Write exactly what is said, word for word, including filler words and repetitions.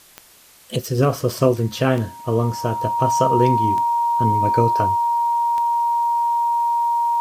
It is also sold in China alongside the Passat Lingyu and Magotan.